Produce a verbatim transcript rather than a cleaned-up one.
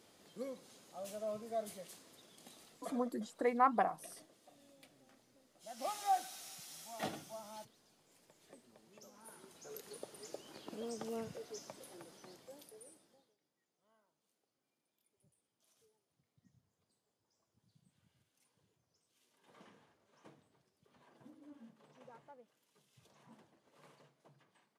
Gosto muito de treinar braço.